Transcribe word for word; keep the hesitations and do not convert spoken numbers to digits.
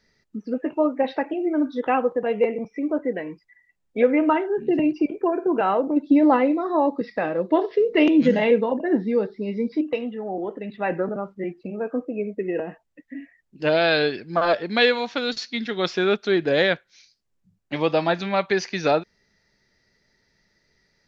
Se você for gastar quinze minutos de carro, você vai ver ali uns cinco acidentes. E eu vi mais acidente em Portugal do que lá em Marrocos, cara. O povo se entende, né? Igual o Brasil, assim. A gente entende um ou outro, a gente vai dando nosso jeitinho e vai conseguindo se virar. É, mas, mas eu vou fazer o seguinte, eu gostei da tua ideia. Eu vou dar mais uma pesquisada